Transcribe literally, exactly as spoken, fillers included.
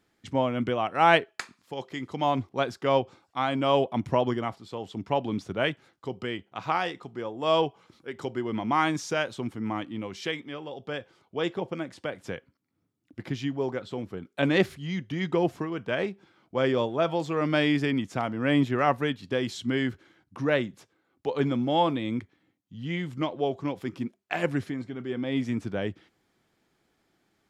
each morning and be like, right, fucking come on, let's go. I know I'm probably going to have to solve some problems today. Could be a high, it could be a low, it could be with my mindset, something might, you know, shake me a little bit. Wake up and expect it, because you will get something. And if you do go through a day where your levels are amazing, your timing range, your average, your day's smooth, great. But in the morning, you've not woken up thinking everything's going to be amazing today.